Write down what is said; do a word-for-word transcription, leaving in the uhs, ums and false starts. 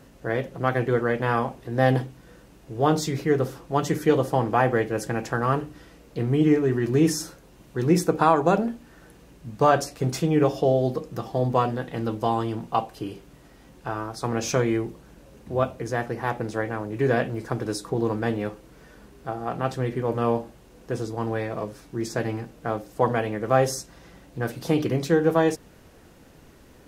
right? I'm not going to do it right now. And then once you hear the once you feel the phone vibrate, that's going to turn on. Immediately release release the power button, but continue to hold the home button and the volume up key. Uh, so I'm going to show you what exactly happens right now when you do that, and you come to this cool little menu. Uh, not too many people know this is one way of resetting, of formatting your device. You know, if you can't get into your device,